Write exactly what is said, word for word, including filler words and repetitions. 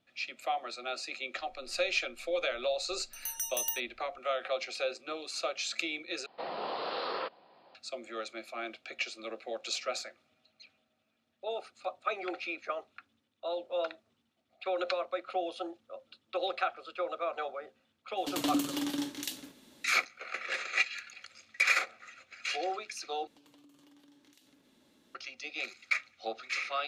Sheep farmers are now seeking compensation for their losses, but the Department of Agriculture says no such scheme is. Some viewers may find pictures in the report distressing. Oh, fine young sheep, John. All um, torn apart by crows, and uh, the whole cattle are torn apart now by crows and foxes. Four weeks ago, digging, hoping to find